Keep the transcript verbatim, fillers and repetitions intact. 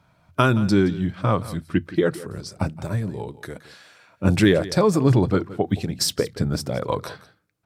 And uh, you have prepared for us a dialogue. Andrea, tell us a little about what we can expect in this dialogue.